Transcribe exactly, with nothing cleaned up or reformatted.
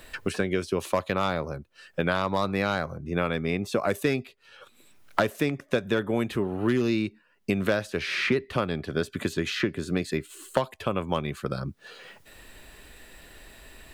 which then goes to a fucking island. And now I'm on the island. You know what I mean? So I think, I think that they're going to really invest a shit ton into this because they should, because it makes a fuck ton of money for them.